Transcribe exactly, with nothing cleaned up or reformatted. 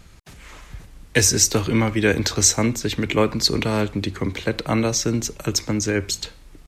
Es ist doch immer wieder interessant, sich mit Leuten zu unterhalten, die komplett anders sind als man selbst.